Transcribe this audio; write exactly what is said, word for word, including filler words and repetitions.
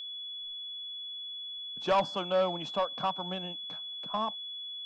But you also know when you start complimenting, comp